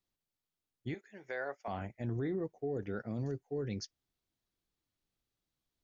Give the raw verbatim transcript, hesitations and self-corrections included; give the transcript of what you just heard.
You can verify and re-record your own recordings.